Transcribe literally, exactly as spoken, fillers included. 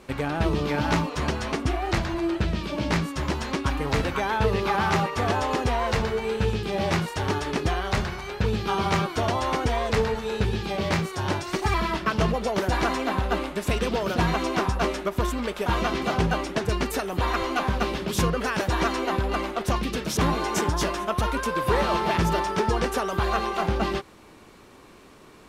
Legal, legal. I can't wait to go, legal. Go that weekend start now. We are going that weekend start. I know I wanna. Uh, uh, they say they wanna. Uh, uh, but first we make it. Uh, uh, uh, and then we tell them. Uh, uh, we show them how to. Uh, uh, uh, I'm talking to the school teacher. I'm talking to the real pastor. We wanna tell them. Uh, uh, uh,